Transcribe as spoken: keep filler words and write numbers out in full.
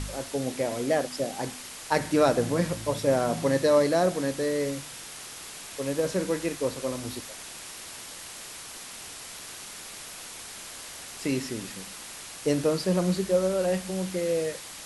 a como que a bailar, o sea, ac- activate, pues, o sea, ponete a bailar, ponete, ponete a hacer cualquier cosa con la música. Sí, sí, sí. Entonces la música de ahora es como que